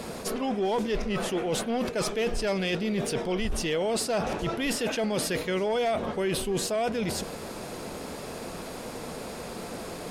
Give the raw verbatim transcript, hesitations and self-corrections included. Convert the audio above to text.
drugu obljetnicu osnutka specijalne jedinice policije OSA i prisjećamo se heroja koji su usadili